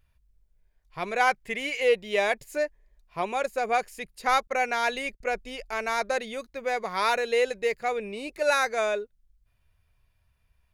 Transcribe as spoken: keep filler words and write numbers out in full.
हमरा "three idiots" हमर सभक शिक्षा प्रणालीक प्रति अनादरयुक्त व्यवहार लेल देखब नीक लागल।